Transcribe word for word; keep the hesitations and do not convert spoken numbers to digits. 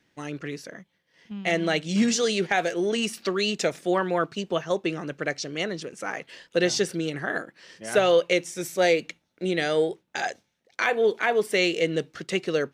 line producer. Mm. And like usually you have at least three to four more people helping on the production management side, but yeah. it's just me and her. Yeah. So it's just like, you know, uh, I will I will say in the particular